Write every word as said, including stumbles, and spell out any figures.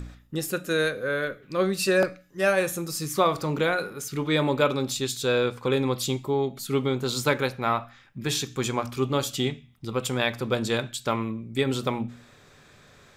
Niestety, no widzicie, ja jestem dosyć słaby w tą grę, spróbuję ogarnąć jeszcze w kolejnym odcinku, spróbuję też zagrać na wyższych poziomach trudności, zobaczymy jak to będzie, czy tam, wiem, że tam